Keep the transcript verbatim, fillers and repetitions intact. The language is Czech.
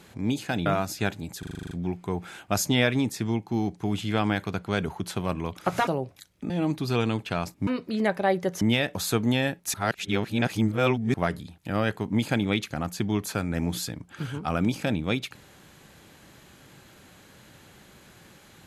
míchaný s jarní cibulkou. Vlastně jarní cibulku používáme jako takové dochucovadlo. A tam jenom tu zelenou část. Jinak rájíte. Mně osobně na chýmvelu vadí. Jo, jako míchaný vajíčka na cibulce nemusím. Uh-huh. Ale míchaný vajíčka